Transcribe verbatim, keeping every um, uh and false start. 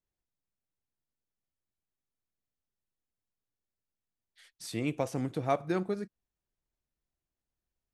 Sim, passa muito rápido. É uma coisa.